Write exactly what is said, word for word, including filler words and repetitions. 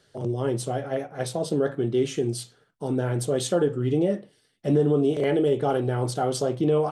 online. So I, I, I saw some recommendations on that. And so I started reading it. And then when the anime got announced, I was like, you know,